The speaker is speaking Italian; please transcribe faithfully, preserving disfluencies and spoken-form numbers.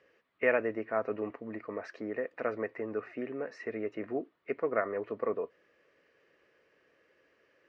Era dedicato ad un pubblico maschile, trasmettendo film, serie tivù e programmi autoprodotti.